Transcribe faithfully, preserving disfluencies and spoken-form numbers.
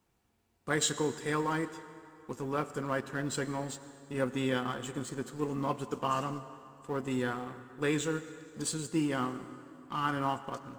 bicycle tail light with the left and right turn signals. You have the, uh, as you can see, the two little knobs at the bottom for the uh, laser. This is the um, on and off button.